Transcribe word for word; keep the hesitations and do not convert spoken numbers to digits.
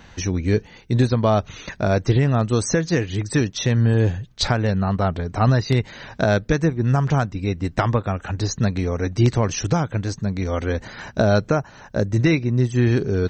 주요 인도선 바 드링안조 서제 rigzu chemu chale nandare danashi pede namcha dige di dambagar contest nagi yore di thol shuda contest nagi yore ta didegi niju